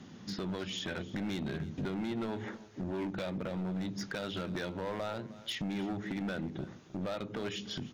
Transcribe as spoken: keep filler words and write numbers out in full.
miejscowościach gminy Dominów, Wólka Abramowicka, Żabia Wola, Ćmiłów i Mentów. Wartość